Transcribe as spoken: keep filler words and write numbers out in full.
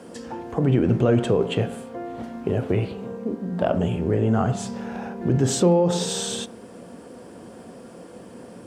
Probably do it with a blowtorch if, you know, if we, that'd be really nice. With the sauce,